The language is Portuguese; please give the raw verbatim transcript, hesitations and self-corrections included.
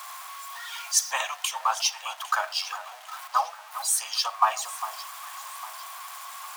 Espero que o batimento cardíaco não seja mais um